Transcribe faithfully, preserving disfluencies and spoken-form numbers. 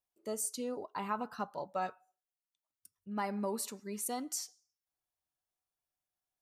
this to. I have a couple, but my most recent